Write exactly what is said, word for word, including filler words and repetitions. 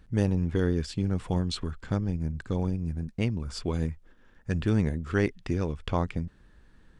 Men in various uniforms were coming and going in an aimless way, and doing a great deal of talking.